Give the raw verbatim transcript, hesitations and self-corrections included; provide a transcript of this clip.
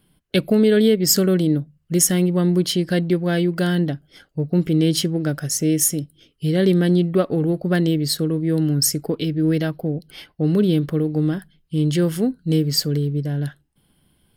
Ekkuumiro ly'ebisolo lino lisangibwa mu bukiikaddyo bwa Uganda okumpi n'ekibuga Kasese era limanyiddwa olw'okuba n'ebisolo by'omu nsiko ebiwerako omuli empologoma, enjovu n'ebisolo ebirala.